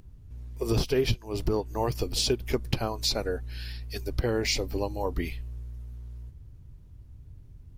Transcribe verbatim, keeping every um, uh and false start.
The station was built north of Sidcup town centre in the parish of Lamorbey.